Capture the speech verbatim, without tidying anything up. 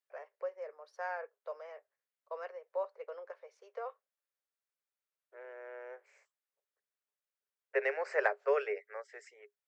para después de almorzar, comer, comer de postre con un cafecito? Mm, tenemos el atole, no sé si